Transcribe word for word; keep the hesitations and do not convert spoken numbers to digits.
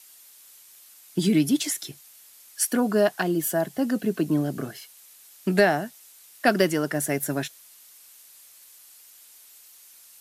Юридически? Строгая Алиса Ортега приподняла бровь. Да, когда дело касается вашей...